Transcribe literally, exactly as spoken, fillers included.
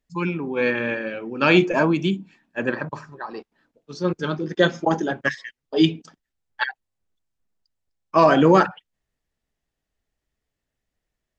فل و... ولايت قوي دي انا بحب اتفرج عليه، خصوصا زي ما انت قلت كده في وقت الانتخاب ايه. اه اللي هو